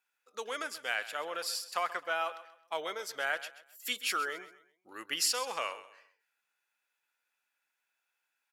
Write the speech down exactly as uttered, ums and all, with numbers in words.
The women's match. I want to talk about a women's match featuring Ruby Soho.